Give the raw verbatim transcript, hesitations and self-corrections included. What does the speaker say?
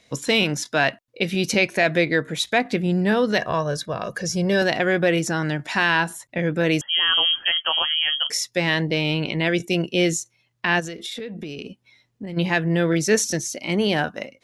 things. But if you take that bigger perspective, you know that all is well, because you know that everybody's on their path, everybody's expanding, and everything is as it should be. Then you have no resistance to any of it.